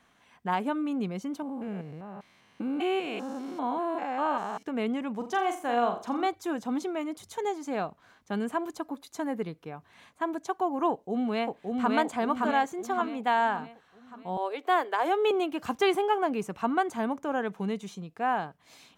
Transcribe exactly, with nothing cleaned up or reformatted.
나현미님의 신청곡. 네. 어, 또 메뉴를 못 정했어요. 전매추 점심 메뉴 추천해주세요. 저는 삼 부 첫 곡 추천해드릴게요. 삼 부 첫 곡으로 옴무의 밥만 잘 먹더라 신청합니다. 어, 일단 나현미님께 갑자기 생각난 게 있어요. 밥만 잘 먹더라를 보내주시니까